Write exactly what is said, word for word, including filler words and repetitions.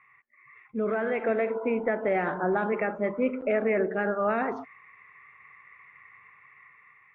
Lurralde kolektibitatea aldarrikatzetik, herri elkargoa